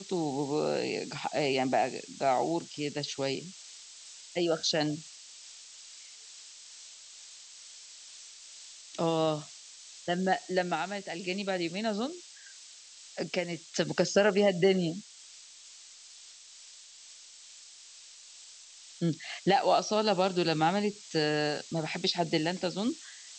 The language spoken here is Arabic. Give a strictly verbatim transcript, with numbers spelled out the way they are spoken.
و جح يعني بقى جعور كده شوية. أيوه خشن. آه، لمّا لمّا عملت ألجاني بعد يومين أظن، كانت مكسّرة بيها الدنيا. إمم، لأ وأصالة برضه لمّا عملت ما باحبش حد إلّا أنت أظن.